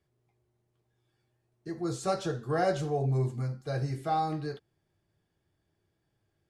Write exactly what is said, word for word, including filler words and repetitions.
It was such a gradual movement that he found it